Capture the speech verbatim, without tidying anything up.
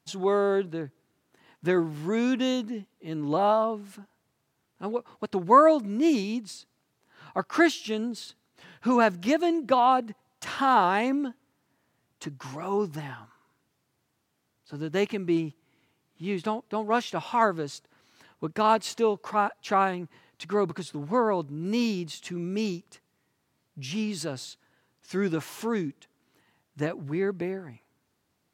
word. They're, they're rooted in love. And what, what the world needs are Christians who have given God time to grow them so that they can be used. Don't, don't rush to harvest what God's still cry, trying to grow, because the world needs to meet Jesus through the fruit that we're bearing.